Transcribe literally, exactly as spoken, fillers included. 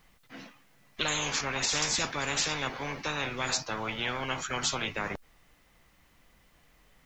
La inflorescencia aparece en la punta del vástago y lleva una flor solitaria.